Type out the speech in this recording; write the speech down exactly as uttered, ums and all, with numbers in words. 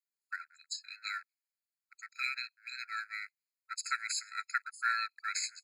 Let's cover some of the type of questions.